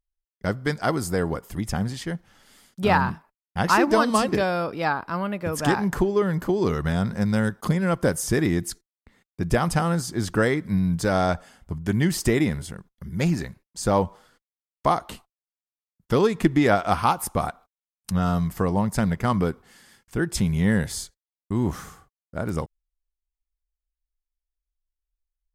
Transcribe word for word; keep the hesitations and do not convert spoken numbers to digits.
I've been, I was there, what, three times this year? Yeah. Um, I actually I don't want mind to go, it. Yeah, I want to go it's back. It's getting cooler and cooler, man. And they're cleaning up that city. It's the downtown is, is great. And uh, the, the new stadiums are amazing. So, fuck. Philly could be a, a hot spot um, for a long time to come, but thirteen years. Oof. That is a